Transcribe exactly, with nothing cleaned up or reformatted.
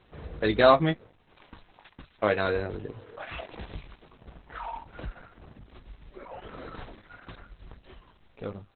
Did he get off me? Oh wait, no, I didn't have to do it. Killed him.